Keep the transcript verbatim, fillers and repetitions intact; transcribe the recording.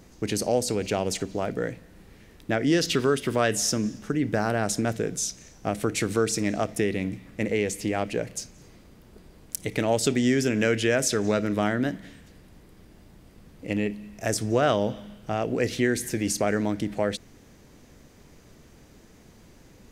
which is also a JavaScript library. Now, E S Traverse provides some pretty badass methods uh, for traversing and updating an A S T object. It can also be used in a Node.js or web environment, and it, as well, uh, adheres to the SpiderMonkey parse.